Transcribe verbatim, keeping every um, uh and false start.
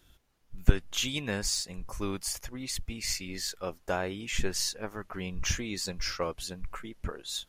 The genus includes three species of dioecious evergreen trees and shrubs and creepers.